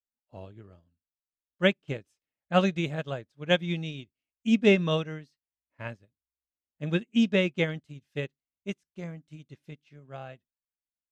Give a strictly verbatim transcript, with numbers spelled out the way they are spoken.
all your own. Brake kits, L E D headlights, whatever you need, eBay Motors has it. And with eBay Guaranteed Fit, it's guaranteed to fit your ride